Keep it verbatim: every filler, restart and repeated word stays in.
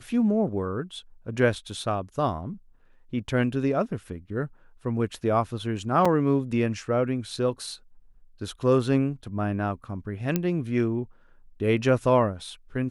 A few more words, addressed to Sabtham. He turned to the other figure, from which the officers now removed the enshrouding silks, disclosing, to my now comprehending view, Dejah Thoris, Prince